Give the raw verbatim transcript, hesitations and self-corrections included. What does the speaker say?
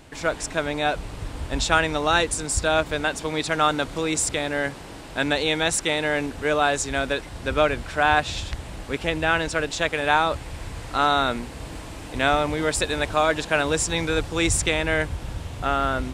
Trucks coming up and shining the lights and stuff, and that's when we turn on the police scanner and the E M S scanner and realized, you know, that the boat had crashed. We came down and started checking it out, um, you know, and we were sitting in the car just kind of listening to the police scanner. Um,